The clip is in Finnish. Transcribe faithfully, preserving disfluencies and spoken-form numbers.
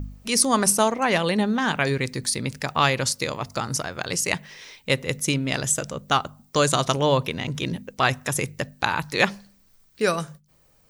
Suomessa on rajallinen määrä yrityksiä, mitkä aidosti ovat kansainvälisiä. Et, et siinä mielessä tota, toisaalta looginenkin paikka sitten päätyä. Joo.